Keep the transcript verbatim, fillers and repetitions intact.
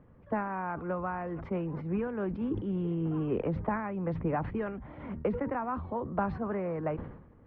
esta Global Change Biology y esta investigación, este trabajo va sobre la